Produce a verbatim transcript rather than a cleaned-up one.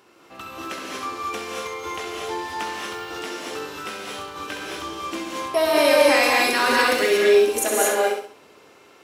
Okay, okay, now I'm breathing.